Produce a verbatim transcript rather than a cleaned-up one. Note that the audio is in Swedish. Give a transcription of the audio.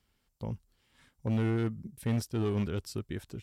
Och nu finns det då underrättelseuppgifter